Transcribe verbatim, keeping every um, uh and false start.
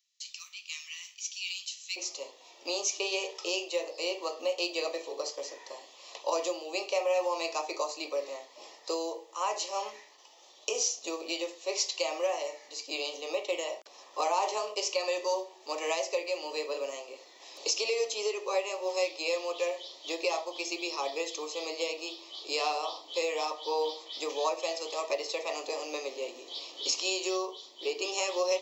Security camera है, इसकी range fixed है, मीन्स कि ये एक जगह एक वक्त में एक जगह पे फोकस कर सकता है, और जो मूविंग कैमरा है वो हमें काफ़ी कॉस्टली पड़ते हैं। तो आज हम इस जो ये जो फिक्स्ड कैमरा है जिसकी रेंज लिमिटेड है, और आज हम इस कैमरे को मोटराइज करके मूवेबल बनाएंगे। इसके लिए जो चीज़ें रिक्वायर्ड हैं वो है गियर मोटर, जो कि आपको किसी भी हार्डवेयर स्टोर से मिल जाएगी, या फिर आपको जो वॉल फैंस होते हैं और पेडिस्टल फैन होते हैं उनमें मिल जाएगी। इसकी जो रेटिंग है वो है